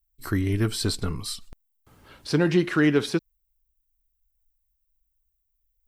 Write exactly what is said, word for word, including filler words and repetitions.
Creative Systems. Synergy Creative Systems